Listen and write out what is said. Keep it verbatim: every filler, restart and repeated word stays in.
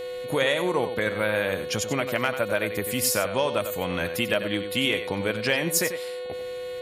euro per eh, ciascuna chiamata da rete fissa Vodafone, T W T e Convergenze.